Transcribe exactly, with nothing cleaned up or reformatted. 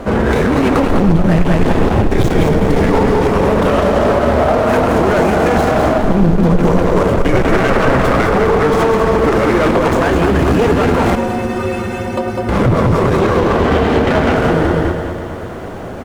El único mundo de la edad es el mundo. Sale una hierba.